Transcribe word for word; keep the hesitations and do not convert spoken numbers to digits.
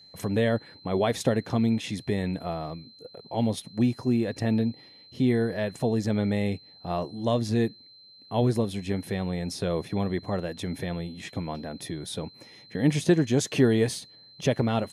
From there, my wife started coming. She's been um, almost weekly attendant here at Foley's M M A. Uh, loves it. Always loves her gym family. And so if you want to be a part of that gym family, you should come on down too. So if you're interested or just curious, check them out at